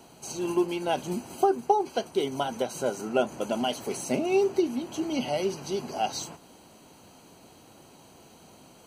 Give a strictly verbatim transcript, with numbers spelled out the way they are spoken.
Iluminadinho. Foi bom tá queimado essas lâmpadas, mas foi cento e vinte mil reais de gasto.